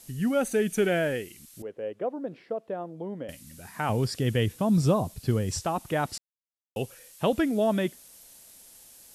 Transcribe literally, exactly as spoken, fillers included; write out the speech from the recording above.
U S A Today. With a government shutdown looming, the House gave a thumbs up to a stopgap helping lawmakers